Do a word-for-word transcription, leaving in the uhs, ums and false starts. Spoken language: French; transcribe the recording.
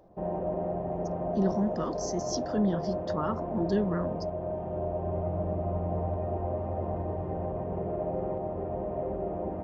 Il remporte ses six premières victoires en deux rounds.